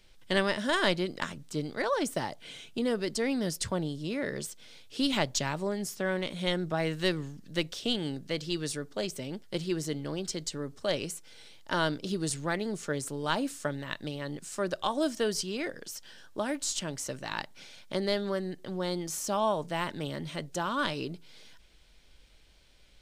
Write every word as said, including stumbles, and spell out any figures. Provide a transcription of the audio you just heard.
And I went, huh, I didn't, I didn't realize that, you know, but during those twenty years, he had javelins thrown at him by the, the king that he was replacing, that he was anointed to replace. Um, he was running for his life from that man for the, all of those years, large chunks of that. And then when, when Saul, that man, had died,